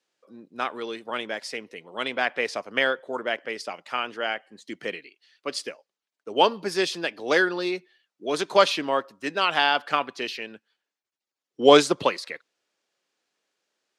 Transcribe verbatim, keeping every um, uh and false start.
not really. Running back, same thing. We're running back based off of merit, quarterback based off of contract and stupidity. But still, the one position that glaringly was a question mark that did not have competition was the place kicker.